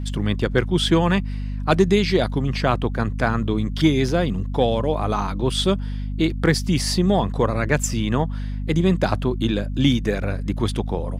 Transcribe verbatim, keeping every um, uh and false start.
strumenti a percussione. Adedeje ha cominciato cantando in chiesa, in un coro a Lagos, e prestissimo, ancora ragazzino, è diventato il leader di questo coro.